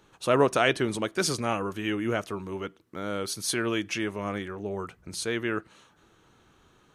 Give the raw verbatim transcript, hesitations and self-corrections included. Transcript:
So I wrote to iTunes. I'm like, this is not a review. You have to remove it. Uh, sincerely, Giovanni, your Lord and Savior.